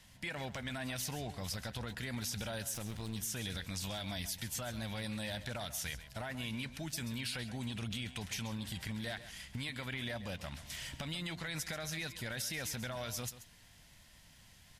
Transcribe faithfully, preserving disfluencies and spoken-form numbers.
Первое упоминание сроков, за которые Кремль собирается выполнить цели так называемой специальной военной операции. Ранее ни Путин, ни Шойгу, ни другие топ-чиновники Кремля не говорили об этом. По мнению украинской разведки, Россия собиралась заставить